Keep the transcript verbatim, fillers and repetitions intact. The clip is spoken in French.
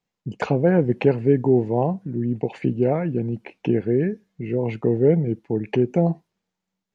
Il travaille avec Hervé Gauvin, Louis Borfiga, Yannick Guéret, Georges Goven et Paul Quétin.